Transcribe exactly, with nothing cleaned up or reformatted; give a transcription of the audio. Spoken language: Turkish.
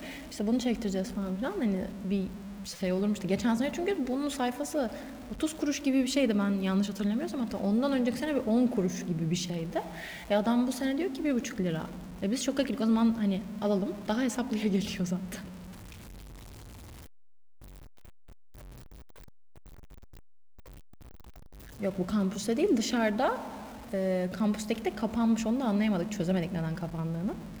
İşte bunu çektireceğiz falan filan. Hani bir şey olurmuştu. Geçen sene çünkü bunun sayfası otuz kuruş gibi bir şeydi, ben yanlış hatırlamıyorsam. Hatta ondan önceki sene bir on kuruş gibi bir şeydi. E adam bu sene diyor ki bir buçuk lira. E biz şoka girdik. O zaman hani alalım. Daha hesaplıya geliyor zaten. Yok, bu kampüste değil, dışarıda. E, kampüsteki de kapanmış. Onu da anlayamadık. Çözemedik neden kapandığını.